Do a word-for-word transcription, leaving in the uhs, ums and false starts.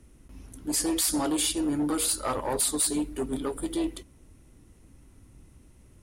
Besides, militia members are also said to be located